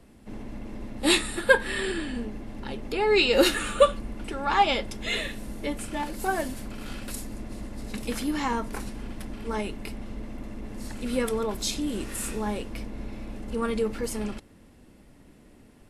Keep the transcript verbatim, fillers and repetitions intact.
I dare you. Try it. It's that fun. If you have, like, if you have little cheats, like, you want to do a person in a